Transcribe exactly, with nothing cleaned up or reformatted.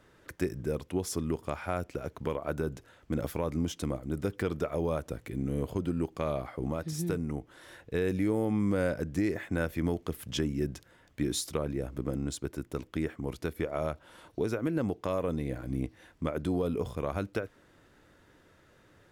تقدر توصل لقاحات لأكبر عدد من أفراد المجتمع. نتذكر دعواتك إنه خذوا اللقاح وما تستنوا. اليوم قديه إحنا في موقف جيد بأستراليا بما أن نسبة التلقيح مرتفعة، وإذا عملنا مقارنة يعني مع دول أخرى، هل تعتقد